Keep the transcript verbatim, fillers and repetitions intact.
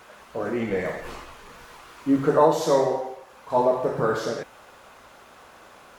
or an email. You could also call up the person